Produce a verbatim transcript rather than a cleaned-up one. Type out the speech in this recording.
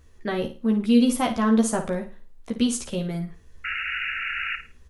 night, when Beauty sat down to supper, the Beast came in.